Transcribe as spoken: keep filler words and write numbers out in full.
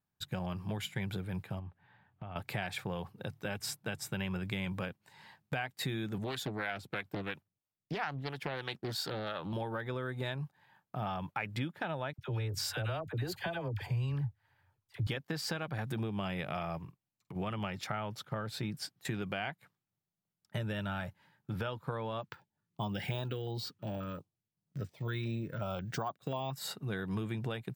going, more streams of income, uh, cash flow. That, that's that's the name of the game. But back to the voiceover aspect of it. Yeah, I'm going to try to make this uh, more regular again. Um, I do kind of like the way it's set up. It is kind of a pain to get this set up. I have to move my um, one of my child's car seats to the back, and then I Velcro up on the handles uh, the three uh, drop cloths. They're moving blankets